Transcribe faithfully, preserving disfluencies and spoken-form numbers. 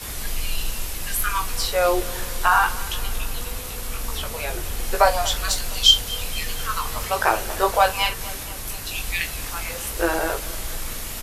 zastanowić się, a czy nie potrzebujemy. Dbanie o żywność również produktów lokalnych. Dokładnie. To jest